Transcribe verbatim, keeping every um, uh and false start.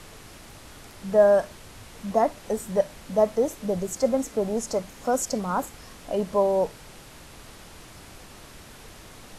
the that is the that is the disturbance produced at first mass. இப்போ